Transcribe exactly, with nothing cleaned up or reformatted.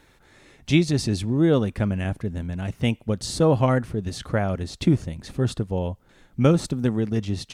Jesus is really coming after them, and I think what's so hard for this crowd is two things. First of all, most of the religious